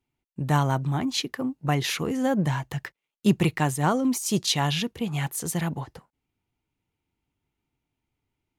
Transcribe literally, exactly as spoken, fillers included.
дал обманщикам большой задаток и приказал им сейчас же приняться за работу.